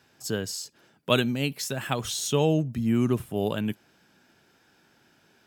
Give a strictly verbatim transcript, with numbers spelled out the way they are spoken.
but it makes the house so beautiful and